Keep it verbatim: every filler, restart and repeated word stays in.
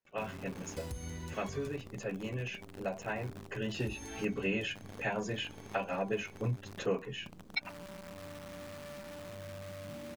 Sprachkenntnisse: Französisch, Italienisch, Latein, Griechisch, Hebräisch, Persisch, Arabisch und Türkisch.